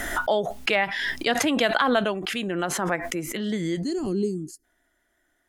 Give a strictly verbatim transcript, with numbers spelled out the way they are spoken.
Och eh, jag tänker att alla de kvinnorna som faktiskt lider av lymf